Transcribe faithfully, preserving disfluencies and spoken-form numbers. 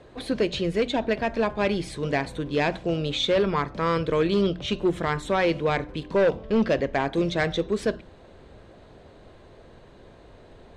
opt sute cincizeci a plecat la Paris, unde a studiat cu Michel Martin Drolling și cu François-Edouard Picot. Încă de pe atunci a început să